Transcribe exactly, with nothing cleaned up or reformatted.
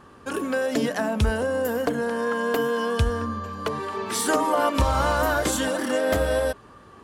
Yürmeyi emerim, жылама жүрек.